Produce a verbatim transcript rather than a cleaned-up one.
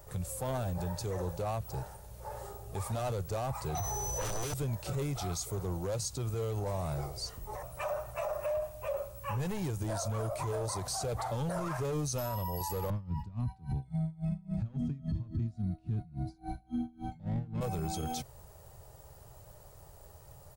confined until adopted. If not adopted, live in cages for the rest of their lives. Many of these no-kills accept only those animals that are adoptable, healthy puppies and kittens. All others are